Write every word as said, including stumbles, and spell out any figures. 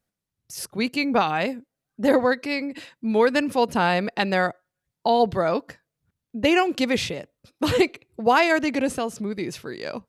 squeaking by. They're working more than full time and they're all broke. They don't give a shit. Like, why are they going to sell smoothies for you?